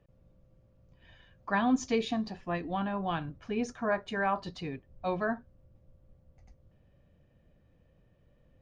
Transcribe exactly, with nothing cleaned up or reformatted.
Ground station to Flight one oh one. Please correct your altitude. Over.